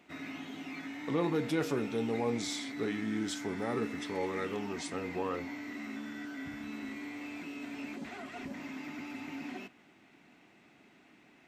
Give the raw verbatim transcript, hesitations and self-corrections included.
a little bit different than the ones that you use for matter control, and I don't understand why.